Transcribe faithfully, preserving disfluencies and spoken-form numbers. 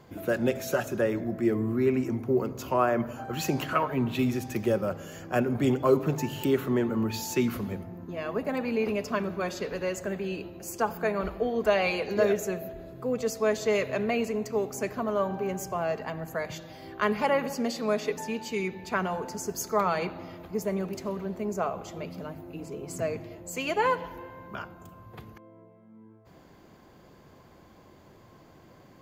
That next Saturday will be a really important time of just encountering Jesus together and being open to hear from him and receive from him. Yeah, we're going to be leading a time of worship where there's going to be stuff going on all day, loads yeah. of gorgeous worship, amazing talks, so come along, be inspired and refreshed. And head over to Mission Worship's YouTube channel to subscribe, because then you'll be told when things are, which will make your life easy. So see you there. Bye.